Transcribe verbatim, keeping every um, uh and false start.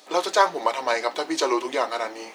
เราจะจ้างผมมาทำไมครับถ้าพี่จะรู้ทุกอย่างขนาดนี้